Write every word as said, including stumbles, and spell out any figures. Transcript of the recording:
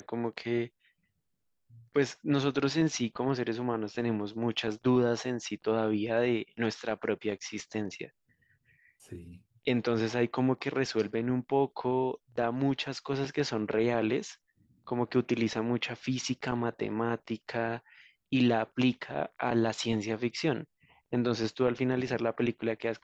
Como que, pues nosotros en sí como seres humanos tenemos muchas dudas en sí todavía de nuestra propia existencia. Sí, Entonces ahí como que resuelven un poco, da muchas cosas que son reales, como que utiliza mucha física, matemática y la aplica a la ciencia ficción. Entonces tú al finalizar la película quedas